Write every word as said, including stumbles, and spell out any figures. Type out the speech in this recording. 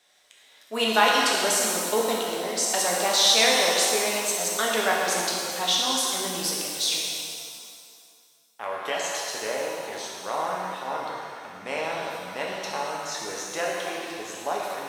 We invite you to listen with open ears as our guests share their experience as underrepresented professionals in the music industry. Our guest today is Ron Ponder, a man of many talents who has dedicated his life and